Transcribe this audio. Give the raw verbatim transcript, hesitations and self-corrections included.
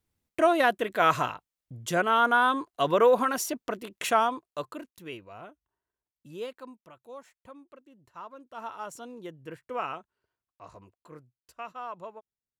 मेट्रोयात्रिकाः जनानाम् अवरोहणस्य प्रतीक्षाम् अकृत्वैव एकं प्रकोष्ठं प्रति धावन्तः आसन् यद्दृष्ट्वा अहं क्रुद्धः अभवम्।